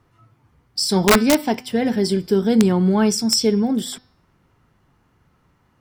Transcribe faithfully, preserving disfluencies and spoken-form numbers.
Son relief actuel résulterait néanmoins essentiellement du souterrain.